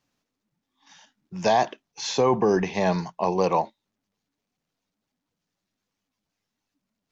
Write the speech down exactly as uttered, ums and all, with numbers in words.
That sobered him a little.